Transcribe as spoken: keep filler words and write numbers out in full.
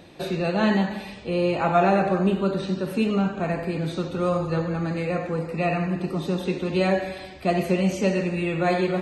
Ciudadana, eh, avalada por mil cuatrocientas firmas para que nosotros de alguna manera pues creáramos este consejo sectorial que, a diferencia de Riviera Valle,